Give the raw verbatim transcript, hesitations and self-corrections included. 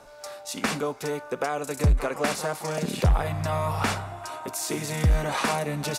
So you can go pick the bad or the good, got a glass half full. I know it's easier to hide and just